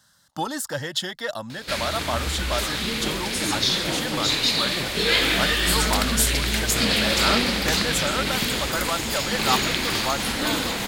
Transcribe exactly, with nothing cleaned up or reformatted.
Police કહે છે કે અમને તમારા પાડોશી પાસેથી ચોરોની હાજરી વિશે માહિતી મળી હતી અને તેઓ પાડોશી છોડી જતા પહેલા તેમને સરળતાથી પકડવાથી અમે રાહતનો શ્વાસ લીધો.